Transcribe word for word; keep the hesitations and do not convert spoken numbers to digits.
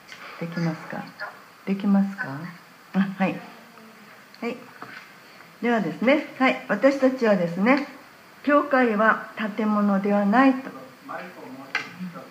できますか？できますか？あ、はい。はい。ではですね、はい、私たちはですね、教会は建物ではないと。